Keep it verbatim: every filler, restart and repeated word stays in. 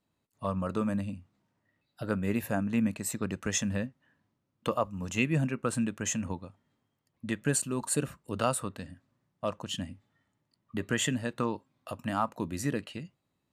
और मर्दों में नहीं। अगर मेरी फैमिली में किसी को डिप्रेशन है तो अब मुझे भी हंड्रेड परसेंट डिप्रेशन होगा। डिप्रेस लोग सिर्फ उदास होते हैं और कुछ नहीं। डिप्रेशन है तो अपने आप को बिज़ी रखिए,